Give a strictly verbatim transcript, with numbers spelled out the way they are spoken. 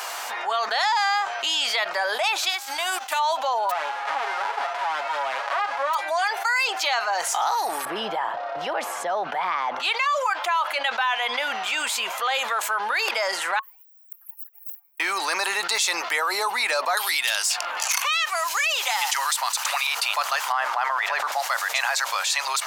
Well, duh. He's a delicious new tall boy. I love a tall boy. I brought one for each of us. Oh, Rita, you're so bad. You know we're talking about a new juicy flavor from Rita's, right? New limited edition Berry a Rita by Rita's. Have a Rita! Enjoy responsibly. twenty eighteen Bud Light Lime Lime-A-Rita. Flavored malt beverage. Anheuser-Busch, Saint Louis.